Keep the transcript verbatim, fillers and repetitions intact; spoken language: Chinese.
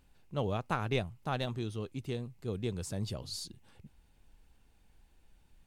那我要大量大量，譬如说一天给我练个三小时。